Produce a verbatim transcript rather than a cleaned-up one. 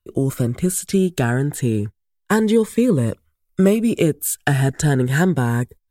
authenticity guarantee. And you'll feel it. Maybe it's a head-turning handbag,